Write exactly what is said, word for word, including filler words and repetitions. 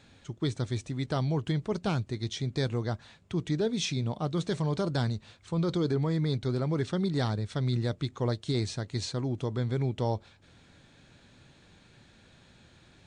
Su questa festività molto importante che ci interroga tutti da vicino, a Don Stefano Tardani, fondatore del Movimento dell'Amore Familiare, Famiglia Piccola Chiesa, che saluto, benvenuto.